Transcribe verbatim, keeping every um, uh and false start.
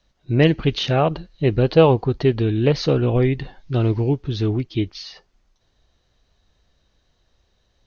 Mel Pritchard est batteur aux côtés de Les Holroyd dans le groupe The Wickeds.